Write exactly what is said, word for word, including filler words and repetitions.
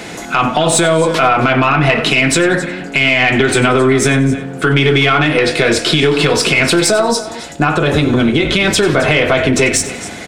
Um, also, uh, my mom had cancer, and there's another reason for me to be on it is because keto kills cancer cells. Not that I think I'm going to get cancer, but hey, if I can take